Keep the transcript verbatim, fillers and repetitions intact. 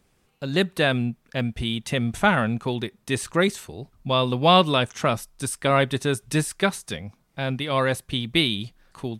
A Lib Dem M P, Tim Farron, called it disgraceful, while the Wildlife Trust described it as disgusting, and the R S P B called